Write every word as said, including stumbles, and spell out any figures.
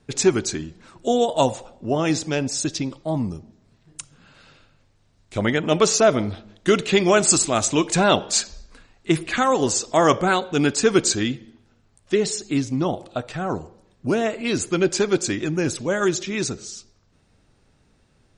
nativity, or of wise men sitting on them. Coming at number seven, good King Wenceslas looked out. If carols are about the nativity, this is not a carol. Where is the nativity in this? Where is Jesus?